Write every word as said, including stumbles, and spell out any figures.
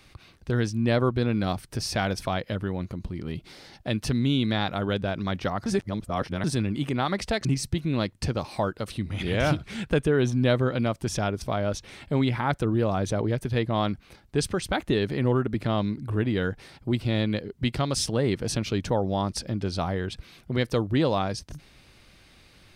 There has never been enough to satisfy everyone completely. And to me, Matt, I read that in my jock. This is in an economics text, and he's speaking like to the heart of humanity, yeah. that there is never enough to satisfy us. And we have to realize that we have to take on this perspective in order to become grittier. We can become a slave, essentially, to our wants and desires. And we have to realize